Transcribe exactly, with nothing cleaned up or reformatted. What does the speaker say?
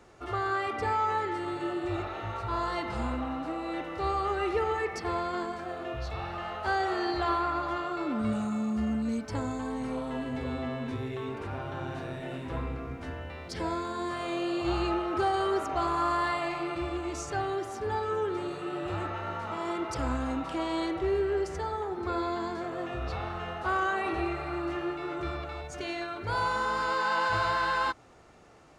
My darling, I've hungered for your touch a long, lonely time. Lonely time. Time goes by so slowly, and time can do so much. Are you still mine?